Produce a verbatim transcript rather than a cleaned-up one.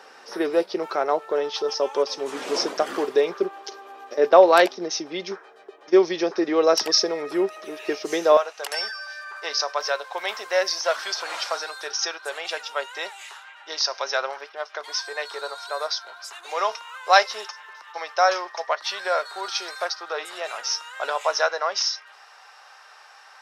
se inscrever aqui no canal. Quando a gente lançar o próximo vídeo, você tá por dentro. É, dá o like nesse vídeo. Vê o vídeo anterior lá se você não viu, porque foi bem da hora também. E é isso, rapaziada. Comenta ideias de desafios pra gente fazer no terceiro também, já que vai ter. E é isso, rapaziada. Vamos ver quem vai ficar com esse Fennekeira no final das contas. Demorou? Like, comentário, compartilha, curte, faz tudo aí e é nóis. Valeu, rapaziada. É nóis.